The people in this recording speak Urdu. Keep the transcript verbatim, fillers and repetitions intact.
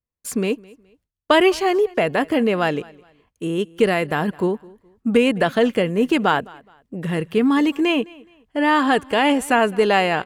اس میں پریشانی پیدا کرنے والے ایک کرایہ دار کو بے دخل کرنے کے بعد گھر کے مالک نے راحت کا احساس دلایا۔